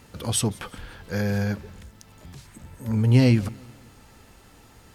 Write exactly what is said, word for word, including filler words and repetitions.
osób mniej